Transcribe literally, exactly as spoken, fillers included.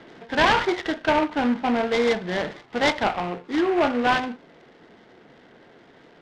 De tragiske kanten fan 'e leafde sprekke al iuwenlang